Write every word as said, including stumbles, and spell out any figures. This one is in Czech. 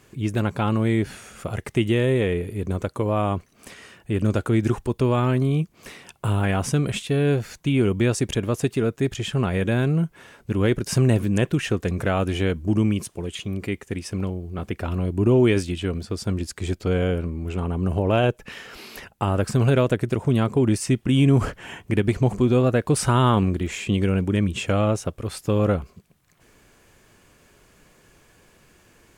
Jízda na kánoji v Arktidě je jedna taková, jedno takový druh putování. A já jsem ještě v té době asi před dvaceti lety přišel na jeden, druhý, protože jsem ne, netušil tenkrát, že budu mít společníky, který se mnou na ty kánoje budou jezdit. Že jo? Myslel jsem vždycky, že to je možná na mnoho let. A tak jsem hledal taky trochu nějakou disciplínu, kde bych mohl putovat jako sám, když nikdo nebude mít čas a prostor.